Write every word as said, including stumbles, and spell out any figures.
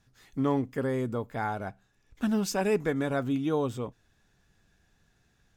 Non credo, cara, ma non sarebbe meraviglioso?